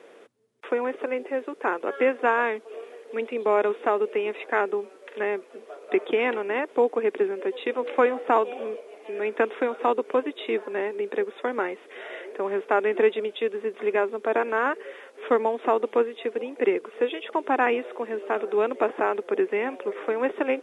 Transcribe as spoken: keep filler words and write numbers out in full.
Foi um excelente resultado. Apesar, muito embora o saldo tenha ficado, né, pequeno, né, pouco representativo, foi um saldo, no entanto, foi um saldo positivo, né, de empregos formais. Então, o resultado entre admitidos e desligados no Paraná formou um saldo positivo de emprego. Se a gente comparar isso com o resultado do ano passado, por exemplo, foi um excelente